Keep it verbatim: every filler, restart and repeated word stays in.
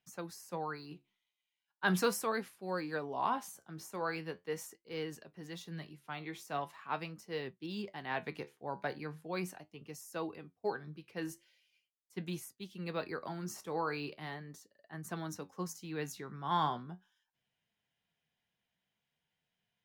so sorry. I'm so sorry for your loss. I'm sorry that this is a position that you find yourself having to be an advocate for, but your voice, I think, is so important, because to be speaking about your own story and and someone so close to you as your mom,